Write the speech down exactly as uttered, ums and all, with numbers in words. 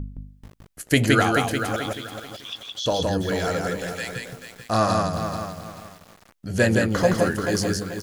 figure, figure out, out, figure out, figure out, solve your way out of anything. Um, then, then comfort isn't